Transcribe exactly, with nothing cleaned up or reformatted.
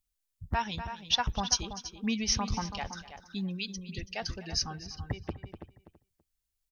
Paris, Charpentier, mille huit cent trente-quatre, Inuit de quatre deux cent deux pp.